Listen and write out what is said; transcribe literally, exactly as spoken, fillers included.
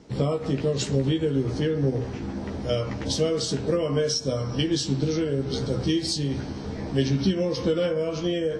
Rezultati, kao što smo videli u filmu, osvajali su prva mesta, bili su državni reprezentativci, međutim, ono što je najvažnije,